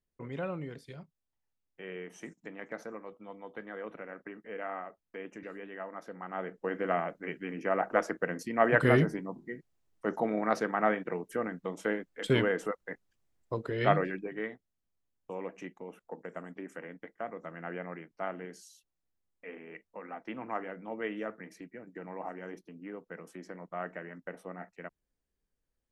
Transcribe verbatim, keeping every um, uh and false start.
Pero mira la universidad. Eh, sí, tenía que hacerlo, no, no, no tenía de otra. Era, el prim- era, de hecho, yo había llegado una semana después de, la, de, de iniciar las clases, pero en sí no había Ok, clases, sino que fue como una semana de introducción, entonces sí, estuve de suerte. ok, Claro, yo llegué, todos los chicos completamente diferentes, claro, también habían orientales, eh, o latinos no había, no veía al principio, yo no los había distinguido, pero sí se notaba que habían personas que eran